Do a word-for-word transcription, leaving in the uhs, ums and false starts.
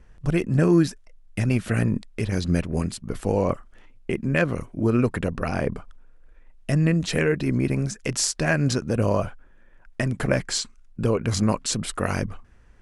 but it knows any friend it has met once before. It never will look at a bribe. And in charity meetings, it stands at the door and collects, though it does not subscribe.